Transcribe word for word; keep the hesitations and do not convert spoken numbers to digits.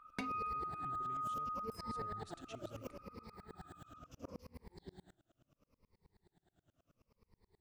"You believe so?" said Mister Cheesacre.